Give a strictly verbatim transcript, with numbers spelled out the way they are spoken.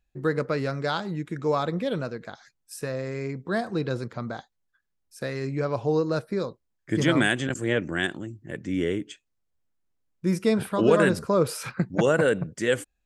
bring up a young guy, you could go out and get another guy. Say Brantley doesn't come back. Say you have a hole at left field. Could you, you know? imagine if we had Brantley at D H? These games probably what aren't a, as close. What a difference